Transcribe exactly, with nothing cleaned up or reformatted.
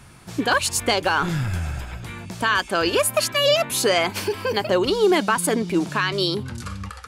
Dość tego. Tato, jesteś najlepszy. Napełnijmy basen piłkami.